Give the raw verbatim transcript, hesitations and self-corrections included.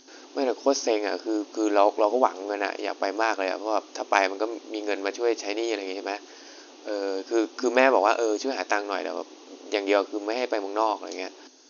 ไม่แต่โคตรเซ็งอ่ะคือคือเราเราก็หวังกันอ่ะอยากไปมากเลยอ่ะเพราะว่าถ้าไปมันก็มีเงินมาช่วยใช้หนี้อะไรอย่างเงี้ยใช่ไหมเออคือคือแม่บอกว่าเออช่วยหาตังค์หน่อยแต่แบบอย่างเดียวคือไม่ให้ไปเมืองนอกอะไรเงี้ย